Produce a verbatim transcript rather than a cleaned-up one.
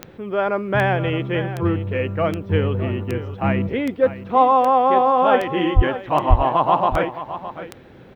Than a man eating fruitcake until he gets tight. He gets tight. Gets tight. He gets tight.